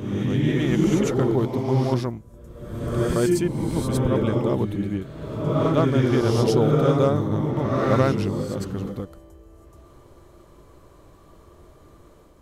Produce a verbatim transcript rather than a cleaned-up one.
Но имея ключ какой-то, мы можем пройти, ну, без проблем, да, в эту дверь. Данная дверь, она желтая, да, ну, оранжевая, да, скажем так.